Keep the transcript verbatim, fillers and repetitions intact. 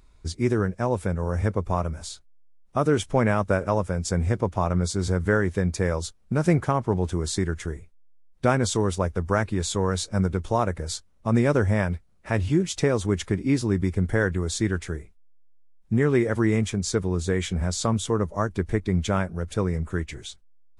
is either an elephant or a hippopotamus. Others point out that elephants and hippopotamuses have very thin tails, nothing comparable to a cedar tree. Dinosaurs like the Brachiosaurus and the Diplodocus, on the other hand, had huge tails which could easily be compared to a cedar tree. Nearly every ancient civilization has some sort of art depicting giant reptilian creatures.